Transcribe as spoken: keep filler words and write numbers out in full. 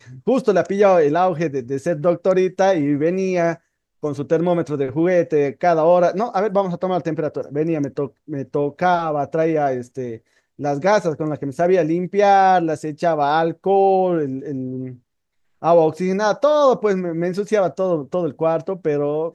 justo le ha pillado el auge de, de ser doctorita y venía con su termómetro de juguete cada hora. No, a ver, vamos a tomar la temperatura. Venía, me, to me tocaba, traía este, las gasas con las que me sabía limpiar, las echaba alcohol, el, el agua oxigenada, todo, pues me, me ensuciaba todo, todo el cuarto, pero